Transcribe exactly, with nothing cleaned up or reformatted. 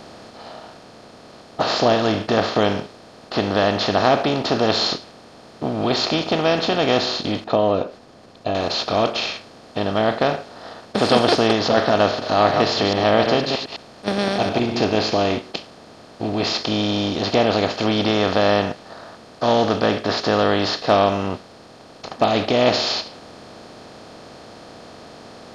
a slightly different convention. I have been to this whiskey convention, I guess you'd call it uh, Scotch in America, because obviously it's our kind of our history and heritage. Mm-hmm. I've been to this like whiskey, again it was like a three day event, all the big distilleries come, but I guess